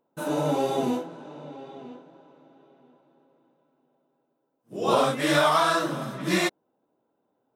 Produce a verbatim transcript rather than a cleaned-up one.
وبعهد